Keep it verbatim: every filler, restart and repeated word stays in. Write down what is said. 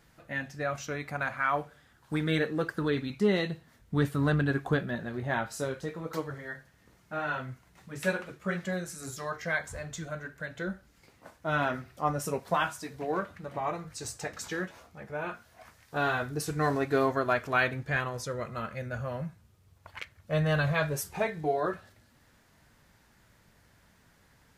And today I'll show you kind of how we made it look the way we did with the limited equipment that we have. So take a look over here. Um, we set up the printer. This is a Zortrax M two hundred printer um, on this little plastic board on the bottom. It's just textured like that. Um, this would normally go over like lighting panels or whatnot in the home. And then I have this pegboard